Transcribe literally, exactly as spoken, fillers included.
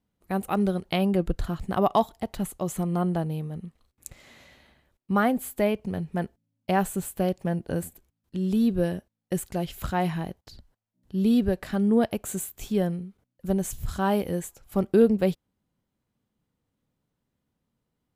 ganz anderen Angle betrachten, aber auch etwas auseinandernehmen. Mein Statement, mein erstes Statement ist, Liebe ist gleich Freiheit. Liebe kann nur existieren, wenn es frei ist von irgendwelchen